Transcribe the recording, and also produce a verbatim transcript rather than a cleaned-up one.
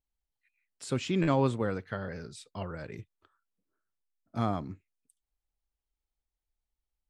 So she knows where the car is already. Um,